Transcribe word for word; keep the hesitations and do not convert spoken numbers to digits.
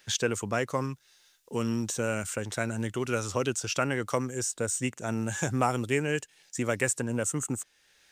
Stelle vorbeikommen. Und äh, vielleicht eine kleine Anekdote, dass es heute zustande gekommen ist, das liegt an Maren Renelt. Sie war gestern in der fünften